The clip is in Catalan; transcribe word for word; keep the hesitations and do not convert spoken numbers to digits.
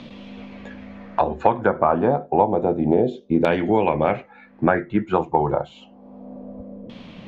Al foc de palla, l'home de diners, i d'aigua a la mar mai tips els veuràs.